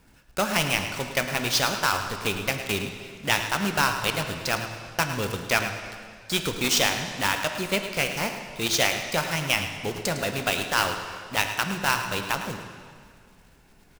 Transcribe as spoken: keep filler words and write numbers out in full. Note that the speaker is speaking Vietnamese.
Có hai nghìn không trăm hai mươi sáu tàu thực hiện đăng kiểm, đạt tám mươi ba phẩy năm phần trăm, tăng mười phần trăm. Chi cục Thủy sản đã cấp giấy phép khai thác thủy sản cho hai nghìn bốn trăm bảy mươi bảy tàu, đạt tám mươi ba phẩy tám phần trăm.